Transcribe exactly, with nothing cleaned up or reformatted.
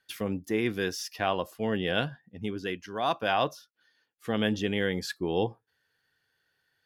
from Davis, California, and he was a dropout from engineering school.